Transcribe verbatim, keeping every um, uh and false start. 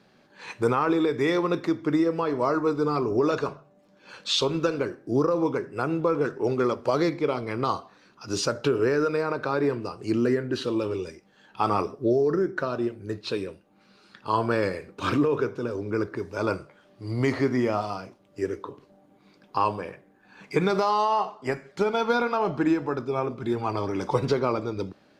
இந்த நாளிலே தேவனுக்கு பிரியமாய் வாழ்வதனால் உலகம், சொந்தங்கள், உறவுகள், நண்பர்கள் உங்களை பகைக்கிறாங்கன்னா அது சற்று வேதனையான காரியம்தான், இல்லை என்று சொல்லவில்லை. ஆனால் ஒரு காரியம் நிச்சயம், ஆமென், பரலோகத்தில் உங்களுக்கு பலன் மிகுதியாய் இருக்கும். ஆமென். என்னதான் எத்தனை பேரை நம்ம பிரியப்படுத்தினாலும் பிரியமானவர்களை, கொஞ்ச காலம் இந்த